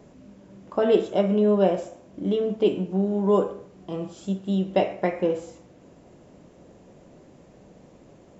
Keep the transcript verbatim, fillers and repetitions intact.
College Avenue West Lim Teck Boo Road and City Backpackers